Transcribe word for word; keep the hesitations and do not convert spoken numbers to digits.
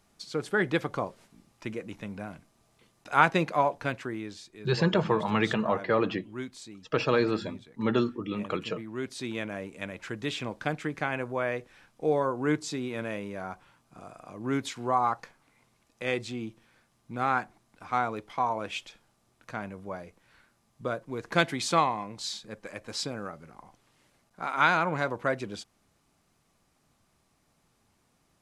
So it's very difficult to get anything done. I think alt country is, is the Center for American Archaeology specializes in Middle Woodland culture. It can be rootsy in a in a traditional country kind of way, or rootsy in a, uh, uh, a roots rock, edgy, not highly polished kind of way, but with country songs at the at the center of it all. I, I don't have a prejudice.